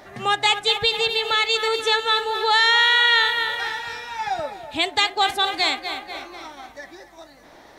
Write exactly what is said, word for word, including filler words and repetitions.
मता चिपी चिपी मारी दो जमा मुआ हेंता करसन के